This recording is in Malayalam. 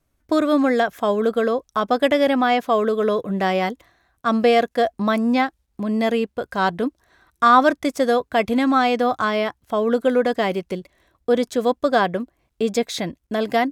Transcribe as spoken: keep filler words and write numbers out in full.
പൂർവമുള്ള ഫൗളുകളോ അപകടകരമായ ഫൗളുകളോ ഉണ്ടായാൽ അമ്പയർക്ക് മഞ്ഞ (മുന്നറിയിപ്പ്) കാർഡും ആവർത്തിച്ചതോ കഠിനമായതോ ആയ ഫൗളുകളുടെ കാര്യത്തിൽ ഒരു ചുവപ്പ് കാർഡും (ഇജെക്ഷൻ) നൽകാൻ